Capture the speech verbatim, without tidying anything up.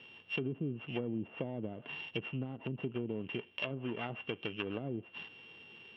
So this is where we saw that it's not integrated into every aspect of your life.